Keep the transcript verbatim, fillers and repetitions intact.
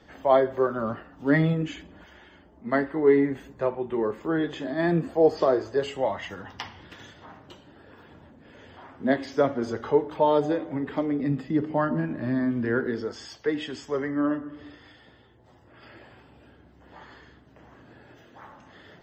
five burner range, microwave, double door fridge, and full-size dishwasher. Next up is a coat closet when coming into the apartment, and there is a spacious living room.